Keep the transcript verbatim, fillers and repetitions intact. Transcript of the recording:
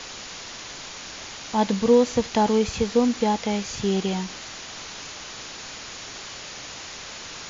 отбросы второй сезон пятая серия